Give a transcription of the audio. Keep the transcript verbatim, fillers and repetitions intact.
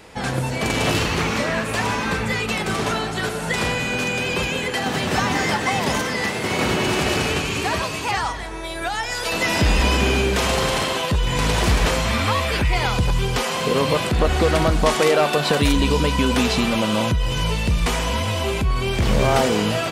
Pero ba't, ba't ko naman papahirapan sarili ko? May Q B C naman, no? Why?